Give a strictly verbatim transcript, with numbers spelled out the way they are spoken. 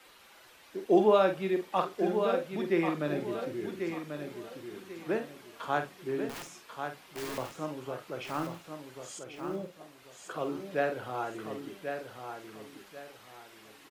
oluğa girip aklında bu değirmene getiriyor. Bu değirmene getiriyor. Ve kalpleri, kalpleri Allah'tan uzaklaşan, uzaklaşan kalpler haline, kalpler haline.